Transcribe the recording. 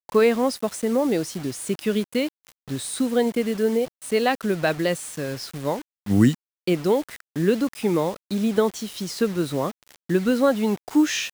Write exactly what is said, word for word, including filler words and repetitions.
cohérence forcément, mais aussi de sécurité, de souveraineté des données. C'est là que le bât blesse euh, souvent. Oui. Et donc, le document, il identifie ce besoin, le besoin d'une couche